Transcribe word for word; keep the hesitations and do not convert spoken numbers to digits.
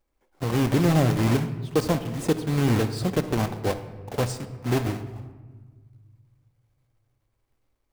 Rue Desmoulins-en-Ville, soixante-dix-sept mille cent quatre-vingt-trois Croissy-le-Beau.